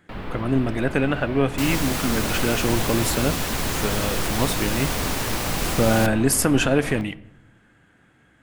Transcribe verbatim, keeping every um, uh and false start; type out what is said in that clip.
وكمان المجالات اللي أنا حاببها فيه ممكن ما يبقاش ليها شغل خالص هنا في في مصر يعني. فلسه مش عارف يعني